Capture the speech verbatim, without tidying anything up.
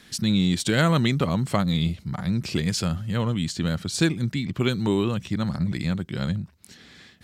I større eller mindre omfang i mange klasser. Jeg underviste i hvert fald selv en del på den måde, og kender mange lærere, der gør det.